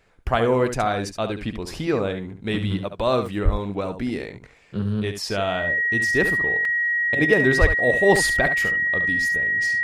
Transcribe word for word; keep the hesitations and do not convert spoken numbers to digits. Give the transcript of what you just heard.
prioritize other people's healing maybe mm-hmm. above your own well-being. Mm-hmm. It's uh, it's difficult. And again, there's like a whole spectrum of these things.